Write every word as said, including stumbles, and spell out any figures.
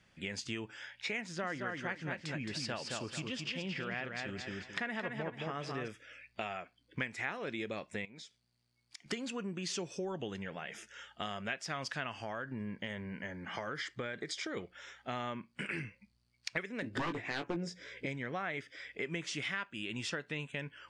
against you, chances are you're attracting that to yourself. So if you just change your attitude, kind of have a more positive uh, mentality about things, things wouldn't be so horrible in your life. Um, that sounds kind of hard and, and, and harsh, but it's true. Um, everything that good happens in your life, it makes you happy, and you start thinking,